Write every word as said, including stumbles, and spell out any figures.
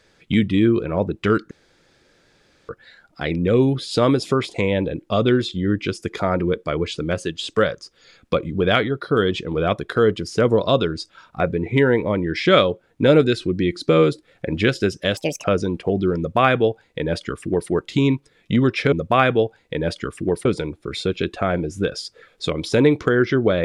you do and all the dirt. I know some is firsthand and others you're just the conduit by which the message spreads. But without your courage and without the courage of several others I've been hearing on your show, none of this would be exposed. And just as Esther's cousin told her in the Bible in Esther four fourteen, you were chosen in the Bible in Esther four chosen for such a time as this. So I'm sending prayers your way.